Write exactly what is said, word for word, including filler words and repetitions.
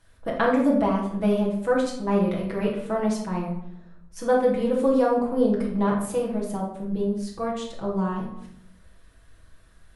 But under the bath they had first lighted a great furnace fire, so that the beautiful young queen could not save herself from being scorched alive.